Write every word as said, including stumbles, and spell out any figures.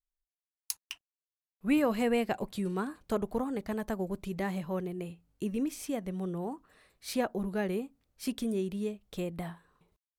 Wĩohe wega ũkiuma tondũ kũronekana ta gũgũtinda heho nene. Ithimi cia thĩ mũno cia ũrugarĩ cikinyĩirie kenda.